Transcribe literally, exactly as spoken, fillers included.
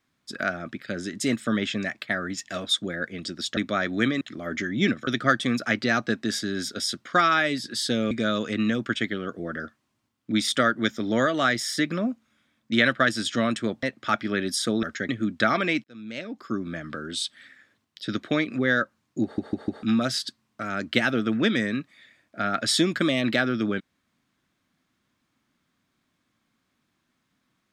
Uh, because it's information that carries elsewhere into the story by women, larger universe. For the cartoons, I doubt that this is a surprise, so we go in no particular order. We start with the Lorelei signal. The Enterprise is drawn to a planet-populated Solar Trek who dominate the male crew members to the point where Uhura must uh, gather the women, uh, assume command, gather the women.